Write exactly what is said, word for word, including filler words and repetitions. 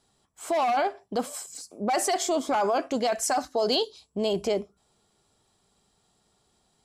for the bisexual flower to get self-pollinated.